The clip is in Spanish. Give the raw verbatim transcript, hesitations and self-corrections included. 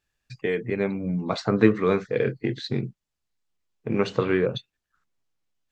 que tienen bastante influencia, es decir, sí, en nuestras vidas.